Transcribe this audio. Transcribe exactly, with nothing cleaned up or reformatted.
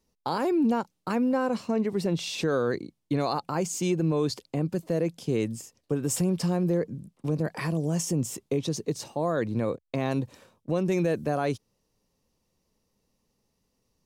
I'm not I'm not one hundred percent sure. You know, I, I see the most empathetic kids, but at the same time, they're when they're adolescents, it's just, it's hard, you know. And one thing that, that I